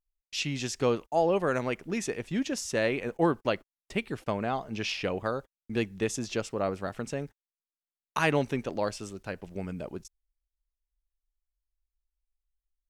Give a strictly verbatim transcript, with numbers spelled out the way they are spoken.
she just goes all over. And I'm like, Lisa, if you just say, or like take your phone out and just show her and be like, this is just what I was referencing. I don't think that Larsa is the type of woman that would